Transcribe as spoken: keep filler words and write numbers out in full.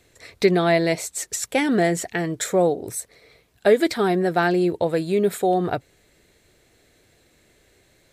denialists, scammers, and trolls. Over time, the value of a uniform